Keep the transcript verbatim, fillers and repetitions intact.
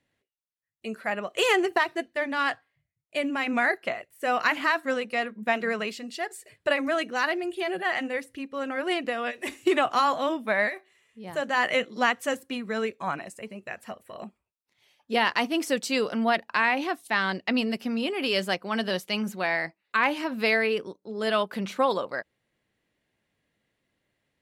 incredible. And the fact that they're not in my market. So I have really good vendor relationships, but I'm really glad I'm in Canada and there's people in Orlando and, you know, all over. Yeah. So that it lets us be really honest. I think that's helpful. Yeah, I think so too. And what I have found, I mean, the community is like one of those things where I have very little control over.